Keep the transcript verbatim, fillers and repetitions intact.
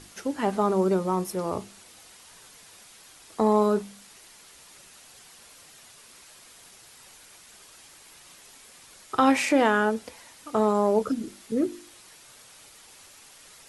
初排放的我有点忘记了。呃，啊，是呀，呃，我可能，嗯。